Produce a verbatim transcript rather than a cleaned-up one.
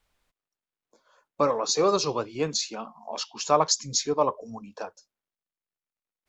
Però la seva desobediència els costà l'extinció de la comunitat.